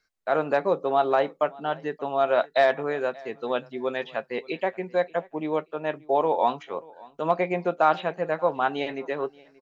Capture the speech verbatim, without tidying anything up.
কারণ দেখো তোমার লাইফ পার্টনার যে তোমার অ্যাড হয়ে যাচ্ছে তোমার জীবনের সাথে, এটা কিন্তু একটা পরিবর্তনের বড় অংশ। তোমাকে কিন্তু তার সাথে দেখো মানিয়ে নিতে হচ্ছে,